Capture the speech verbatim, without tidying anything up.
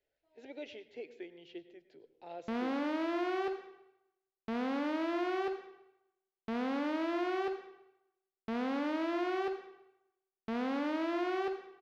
It's because she takes the initiative to ask me.